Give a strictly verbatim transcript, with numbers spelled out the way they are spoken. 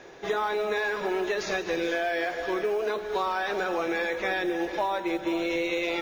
جعلناهم جسدا لا يأكلون الطعام وما كانوا خالدين